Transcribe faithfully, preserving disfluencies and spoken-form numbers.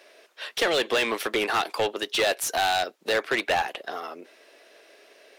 Can't really blame them for being hot and cold with the Jets. Uh, they're pretty bad. Um,